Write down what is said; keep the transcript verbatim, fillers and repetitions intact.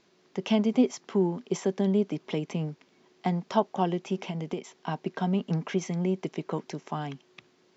the candidates pool is certainly depleting and top quality candidates are becoming increasingly difficult to find